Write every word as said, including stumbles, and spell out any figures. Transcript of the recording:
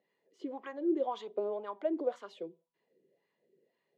S'il vous plaît, ne nous dérangez pas, on est en pleine conversation.